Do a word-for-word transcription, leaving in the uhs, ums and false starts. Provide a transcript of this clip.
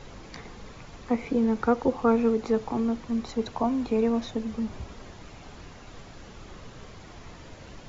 афина как ухаживать за комнатным цветком дерево судьбы